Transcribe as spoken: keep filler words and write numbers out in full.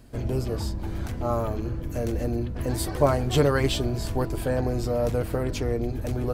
in business um, and, and, and supplying generations worth of families uh, their furniture, and, and we look